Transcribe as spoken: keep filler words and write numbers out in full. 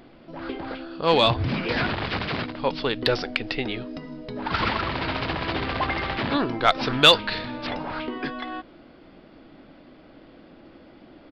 Oh well. Hopefully it doesn't continue. Hmm, got some milk.